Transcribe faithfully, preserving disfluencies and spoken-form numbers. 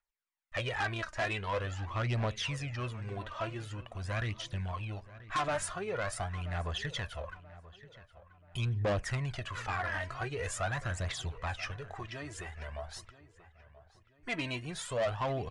اگه عمیق‌ترین آرزوهای ما چیزی جز مودهای زودگذر اجتماعی و هوس‌های رسانه‌ای نباشه چطور؟ این باطنی که تو فرهنگ‌های اصالت ازش صحبت شده کجای ذهن ماست؟ می‌بینید این سوال‌ها و